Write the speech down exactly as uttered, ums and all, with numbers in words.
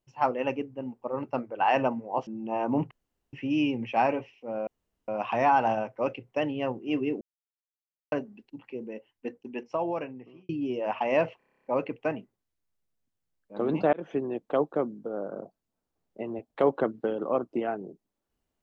مساحة قليلة جدا مقارنة بالعالم، وأصلا ممكن في مش عارف حياة على كواكب تانية وإيه وإيه، بتقول كده بت بتصور إن في حياة في كواكب تانية. طب انت عارف ان الكوكب ان الكوكب الارض يعني